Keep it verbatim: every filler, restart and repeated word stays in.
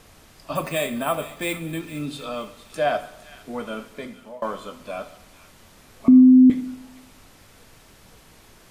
Okay, now the big Newtons of death, or the big bars of death.